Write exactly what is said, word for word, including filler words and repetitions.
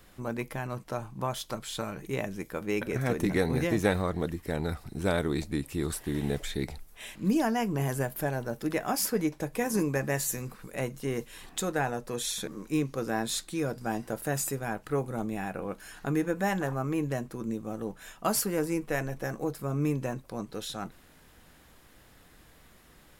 Harmadikán ott a vastapsal jelzik a végét. Hát hogy igen, ugye? tizenharmadikán a záró és díjkiosztó ünnepség. Mi a legnehezebb feladat? Ugye az, hogy itt a kezünkbe veszünk egy csodálatos, impozáns kiadványt a fesztivál programjáról, amiben benne van minden tudnivaló. Az, hogy az interneten ott van minden pontosan.